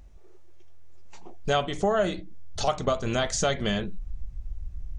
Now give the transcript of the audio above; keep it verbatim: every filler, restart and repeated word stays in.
Now, before I talk about the next segment,